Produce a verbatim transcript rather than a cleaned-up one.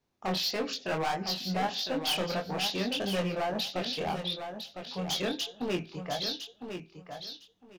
Els seus treballs versen sobre equacions en derivades parcials, funcions el·líptiques.